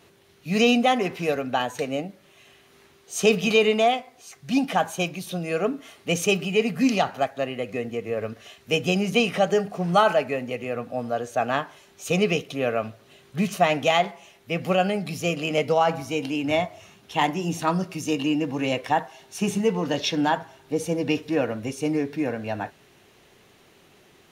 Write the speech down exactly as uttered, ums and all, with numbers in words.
Yüreğinden öpüyorum ben senin. Sevgilerine bin kat sevgi sunuyorum ve sevgileri gül yapraklarıyla gönderiyorum. Ve denizde yıkadığım kumlarla gönderiyorum onları sana. Seni bekliyorum. Lütfen gel ve buranın güzelliğine, doğa güzelliğine, kendi insanlık güzelliğini buraya kat. Sesini burada çınlat ve seni bekliyorum ve seni öpüyorum yanak.